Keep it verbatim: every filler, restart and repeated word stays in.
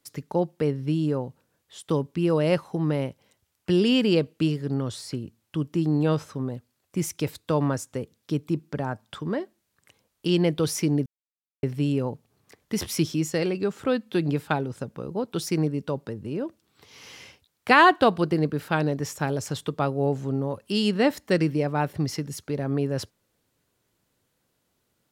στικό πεδίο στο οποίο έχουμε πλήρη επίγνωση του τι νιώθουμε, τι σκεφτόμαστε και τι πράττουμε. Είναι το συνειδητό πεδίο της ψυχής, έλεγε ο Φρόιντ, του εγκεφάλου θα πω εγώ, το συνειδητό πεδίο. Κάτω από την επιφάνεια της θάλασσας στο παγόβουνο ή η δεύτερη διαβάθμιση της πυραμίδας